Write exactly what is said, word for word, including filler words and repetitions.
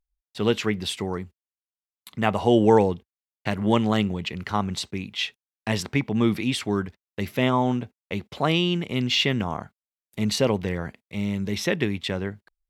So let's read the story. Now the whole world had one language and common speech. As the people moved eastward, they found a plain in Shinar and settled there. And they said to each other,